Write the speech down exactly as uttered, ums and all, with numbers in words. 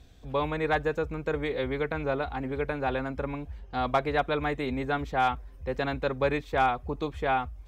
बहमनी राज्याचंच नंतर वि विघटन झालं आणि विघटन झाल्यानंतर मग बाकीचे आपल्याला माहिती आहे निजामशाह, त्याच्यानंतर बरीदशाह, कुतुबशाह,